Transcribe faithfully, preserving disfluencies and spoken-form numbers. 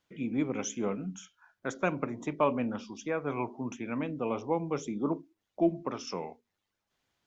i vibracions estan principalment associades al funcionament de les bombes i grup compressor.